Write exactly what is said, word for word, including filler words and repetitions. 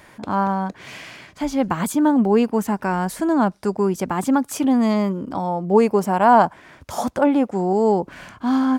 아, 사실 마지막 모의고사가 수능 앞두고 이제 마지막 치르는 어, 모의고사라 더 떨리고, 아,